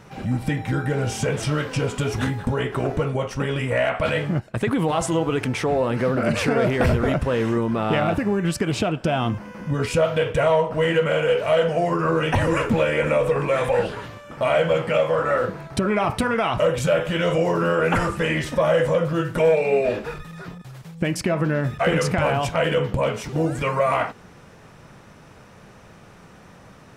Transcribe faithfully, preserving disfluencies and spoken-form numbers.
You think you're gonna censor it just as we break open what's really happening? I think we've lost a little bit of control on Governor Ventura here in the replay room. Uh, yeah, I think we're just gonna shut it down. We're shutting it down? Wait a minute, I'm ordering you to play another level. I'm a governor. Turn it off, turn it off. Executive order, interface five hundred, go. Thanks, Governor. Thanks, Kyle. Item punch, item punch, move the rock.